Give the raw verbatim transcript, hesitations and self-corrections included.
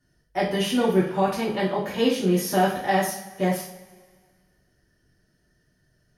additional reporting and occasionally served as guest